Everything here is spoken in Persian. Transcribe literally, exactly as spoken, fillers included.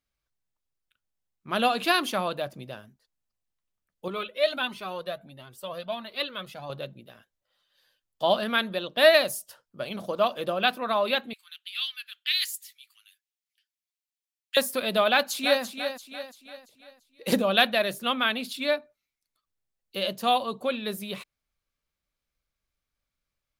ملائکه هم شهادت میدن، اولوالعلم هم شهادت میدن، صاحبان علم هم شهادت میدن. قائما بالقسط، و این خدا عدالت رو رعایت میکنه، قیام به قسط میکنه. قسط و عدالت چیه؟ عدالت در اسلام معنیش چیه؟ اعطاء کل ذی